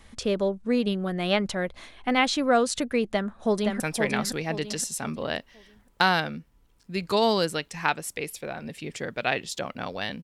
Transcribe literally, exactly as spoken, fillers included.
table reading when they entered, and as she rose to greet them, holding her sense right now, so we had to disassemble it. Um, the goal is like to have a space for that in the future, but I just don't know when.